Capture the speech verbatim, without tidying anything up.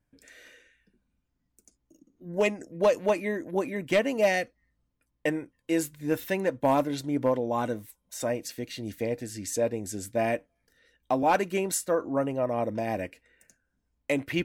When what what you're what you're getting at, and is the thing that bothers me about a lot of science fiction-y fantasy settings, is that a lot of games start running on automatic, and people